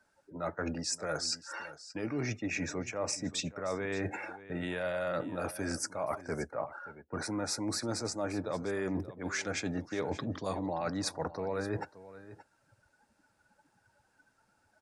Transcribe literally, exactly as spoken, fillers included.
na každý stres. Nejdůležitější součástí přípravy je fyzická aktivita. Musíme se, musíme se snažit, aby už naše děti od útlého mládí sportovaly.